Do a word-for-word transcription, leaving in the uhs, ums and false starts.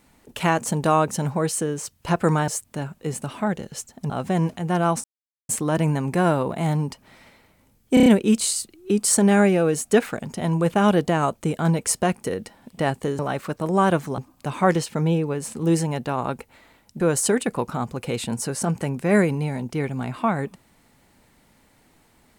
cats and dogs and horses, pepper mice the, is the hardest. And, and, and that also is letting them go. And, you know, each each scenario is different. And without a doubt, the unexpected death is life with a lot of love. The hardest for me was losing a dog to a surgical complication, so something very near and dear to my heart.